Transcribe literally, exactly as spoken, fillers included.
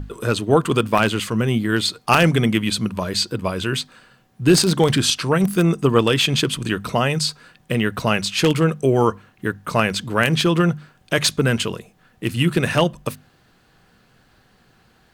has worked with advisors for many years. I'm going to give you some advice, advisors. This is going to strengthen the relationships with your clients and your clients' children or your clients' grandchildren exponentially. If you can help a